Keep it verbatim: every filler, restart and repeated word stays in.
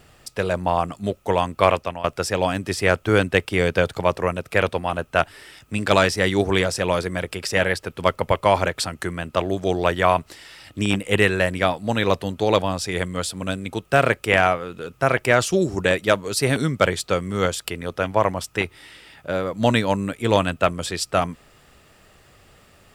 Mukkulan kartanoa, että siellä on entisiä työntekijöitä, jotka ovat ruvenneet kertomaan, että minkälaisia juhlia siellä on esimerkiksi järjestetty vaikkapa kahdeksankymmentäluvulla ja niin edelleen, ja monilla tuntuu olevan siihen myös semmoinen niin kuin tärkeä, tärkeä suhde ja siihen ympäristöön myöskin, joten varmasti moni on iloinen tämmöisistä